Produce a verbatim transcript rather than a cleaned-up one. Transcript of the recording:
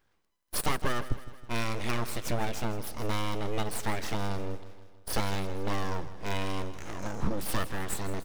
step up and handle situations, and then administration saying no, and uh, who's that person?